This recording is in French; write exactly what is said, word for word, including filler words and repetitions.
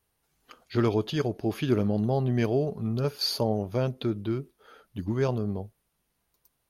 Je le retire au profit de l'amendement numéro neuf cent vingt-deux du Gouvernement.